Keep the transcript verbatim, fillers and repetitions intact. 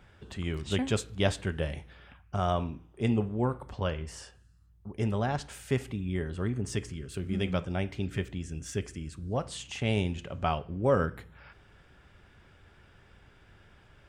to you, sure. like just yesterday, um, in the workplace, in the last fifty years or even sixty years, so if you mm-hmm. think about the nineteen fifties and sixties, what's changed about work